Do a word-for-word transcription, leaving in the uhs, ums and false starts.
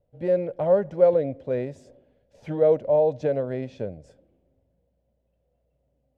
been our dwelling place throughout all generations.